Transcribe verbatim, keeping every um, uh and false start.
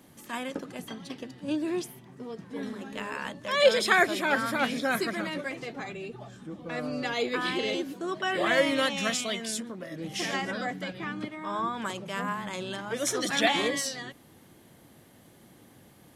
Decided to get some chicken fingers. Oh my god. Ay, shower, so shower, shower, shower, Superman birthday party. I'm not even kidding. Superman. Why are you not dressed like Superman? Because I had a birthday crown later on. Oh my god, I love Wait, listen Superman. to this jazz.